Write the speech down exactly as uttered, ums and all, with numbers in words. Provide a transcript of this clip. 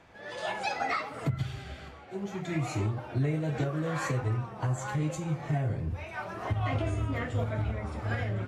Introducing Layla double oh seven as Katie Heron. I guess it's natural for parents to cry.